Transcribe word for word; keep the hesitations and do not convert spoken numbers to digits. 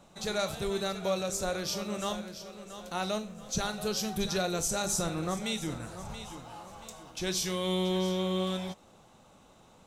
که رفته بودن بالا سرشون، اونام الان چند تاشون تو جلسه هستن، اونام میدونن که شون